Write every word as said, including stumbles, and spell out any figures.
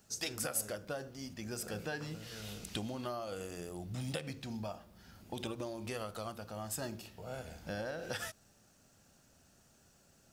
Texas Katadi, Texas Katadi, tout le monde a au Bunda Bitumba, au Toloban en guerre à quarante à quarante-cinq. Ouais.